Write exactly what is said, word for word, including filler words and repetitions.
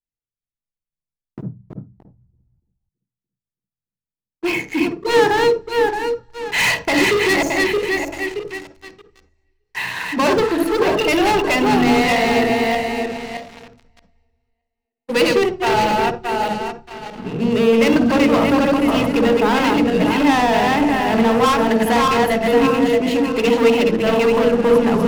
برضه قصته حلوة، كان مباشر لم الطريق وأفكار كتير كده، فيها منوعة في نفسها كده، مش مش في اتجاه واحد، اتجاه كل جزء